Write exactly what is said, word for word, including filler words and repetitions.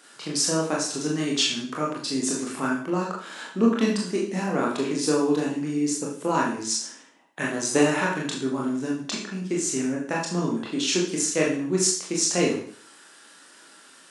himself as to the nature and properties of the fire-plug, looked into the air after his old enemies, the flies, and as there happened to be one of them tickling his ear at that moment, he shook his head and whisked his tail.